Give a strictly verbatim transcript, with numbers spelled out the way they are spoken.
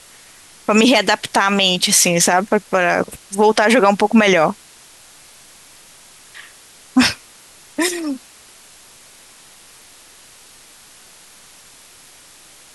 Pra me readaptar a mente, assim, sabe? Pra, pra voltar a jogar um pouco melhor.